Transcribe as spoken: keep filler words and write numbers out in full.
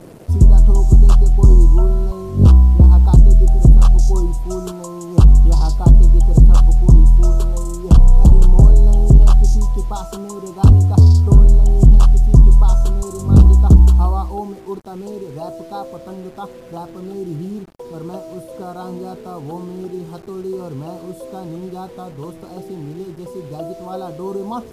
सीधा ठोक देते, कोई रूल नहीं है, यहाँ काटे दिख रहे सब कोई फूल नहीं है, यहाँ काटे दिख रहे सब कोई फूल नहीं है। कहीं मोल नहीं है किसी के पास मेरे गाने का, टोल नहीं है किसी के पास मेरे मांग का, हवाओं में उड़ता मेरे रैप का पतंग का, रैप मेरी हीर और मैं उसका रंग जाता, वो मेरी हथौड़ी और मैं उसका नींद जाता। दोस्त ऐसे मिले जैसे गैजेट वाला डोरेमोन।